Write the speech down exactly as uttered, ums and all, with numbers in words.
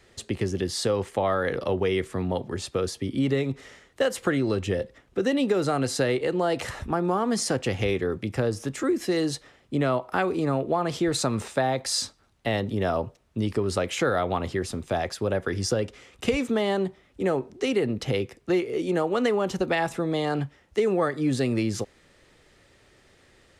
because it is so far away from what we're supposed to be eating. That's pretty legit. But then he goes on to say, and like, my mom is such a hater because the truth is, you know, I, you know, want to hear some facts. And, you know, Nico was like, sure, I want to hear some facts, whatever. He's like, caveman, you know, they didn't take, they, you know, when they went to the bathroom, man, they weren't using these